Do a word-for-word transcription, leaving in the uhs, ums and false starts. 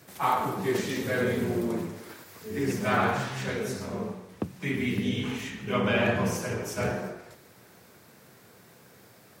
a utešiteli můj, ty znáš všecko, ty vidíš do mého srdce.